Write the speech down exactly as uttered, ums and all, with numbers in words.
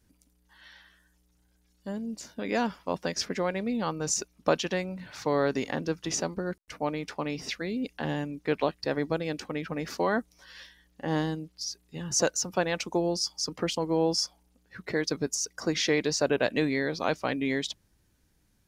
And uh, yeah, well, thanks for joining me on this budgeting for the end of December twenty twenty-three, and good luck to everybody in twenty twenty-four. And yeah, set some financial goals, some personal goals. Who cares if it's cliche to set it at New Year's? I find New Year's